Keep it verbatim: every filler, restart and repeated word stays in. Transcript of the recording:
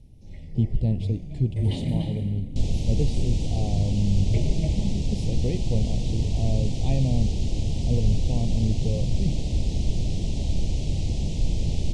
he potentially could be smarter than me. Now this is um, this is a great point actually. Uh, I am a I live in a farm and we've got